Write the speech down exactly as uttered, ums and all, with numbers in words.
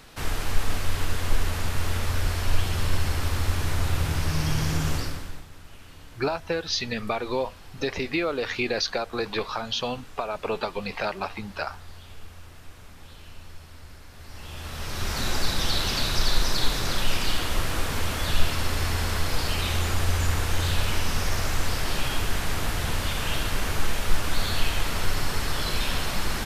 Glazer, sin embargo, decidió elegir a Scarlett Johansson para protagonizar la cinta.